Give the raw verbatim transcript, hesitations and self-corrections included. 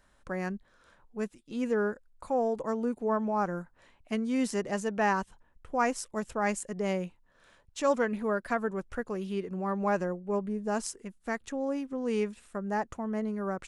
bran with either cold or lukewarm water and use it as a bath twice or thrice a day. Children who are covered with prickly heat in warm weather will be thus effectually relieved from that tormenting eruption.